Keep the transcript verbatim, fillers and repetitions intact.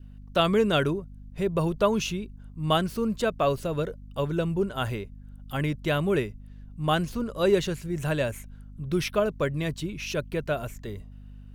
तामिळनाडू हे बहुतांशी मान्सूनच्या पावसावर अवलंबून आहे आणि त्यामुळे मान्सून अयशस्वी झाल्यास दुष्काळ पडण्याची शक्यता असते.